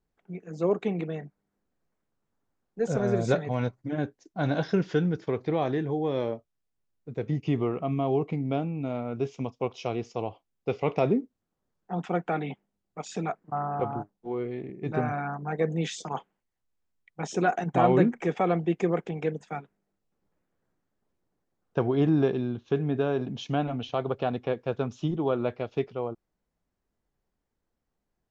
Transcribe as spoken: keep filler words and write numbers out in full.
ذا وركينج مان لسه نازل آه لا، السنه هو دي. انا سمعت، انا اخر فيلم اتفرجت له عليه اللي هو ذا بي كيبر، اما وركينج مان آه لسه ما اتفرجتش عليه الصراحه. انت اتفرجت عليه؟ انا اتفرجت عليه بس لا ما طب وايه لا الدنيا؟ ما عجبنيش الصراحه. بس لا انت معقول؟ عندك فعلا بيكي وركينج جامد فعلا. طب وايه ال- الفيلم ده اللي- مش معنى مش عاجبك يعني ك- كتمثيل ولا كفكره ولا؟